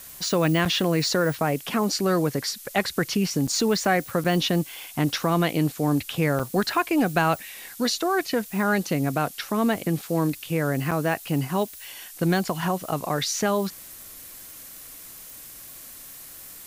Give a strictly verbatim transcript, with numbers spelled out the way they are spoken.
So a nationally certified counselor with ex- expertise in suicide prevention and trauma-informed care. We're talking about restorative parenting, about trauma-informed care and how that can help the mental health of ourselves